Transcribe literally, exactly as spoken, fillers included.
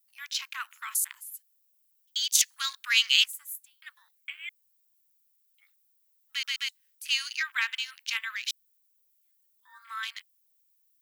your checkout process. Each will bring a sustainable to your revenue generation. Online